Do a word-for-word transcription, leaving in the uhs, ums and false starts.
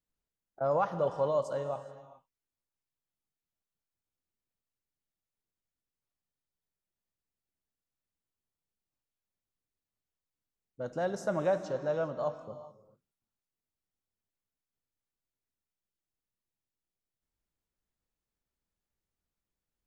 آه واحدة وخلاص، أي واحدة. هتلاقي لسه ما جاتش، هتلاقي جايه متأخر.